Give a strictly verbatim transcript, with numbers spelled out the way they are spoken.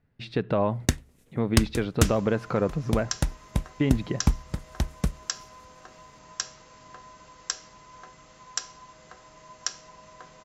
Mówiliście to i mówiliście, że to dobre, skoro to złe. pięć G.